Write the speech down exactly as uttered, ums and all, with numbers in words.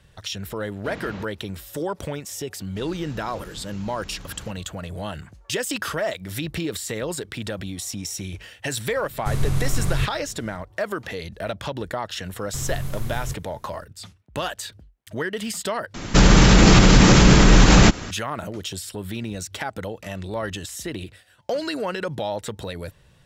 auction for a record-breaking four point six million dollars in March of twenty twenty-one. Jesse Craig, V P of Sales at P W C C, has verified that this is the highest amount ever paid at a public auction for a set of basketball cards. But where did he start? Ljubljana, which is Slovenia's capital and largest city, only wanted a ball to play with.